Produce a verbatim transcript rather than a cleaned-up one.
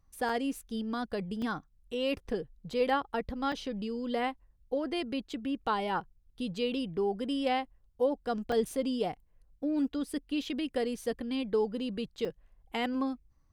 सारी स्कीमां कड्ढियां एडथ जेह्ड़ा अठमां शडूयल ऐ ओह्दे बिच्च बी पाया कि जेह्ड़ी डोगरी ऐ ओह् कंपलसरी ऐ हून तुस किश बी करी सकने डोगरी बिच्च ऐम्म.